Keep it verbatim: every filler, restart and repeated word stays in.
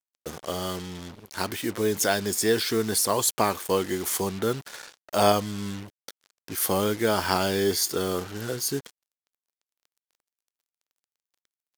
Ähm, habe ich übrigens eine sehr schöne South Park-Folge gefunden. Ähm, die Folge heißt, äh, wie heißt sie?